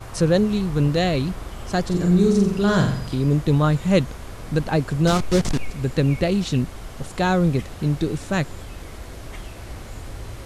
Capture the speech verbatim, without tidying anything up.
Suddenly one day, such an amusing plan came into my head that I could not resist the temptation of carrying it into effect.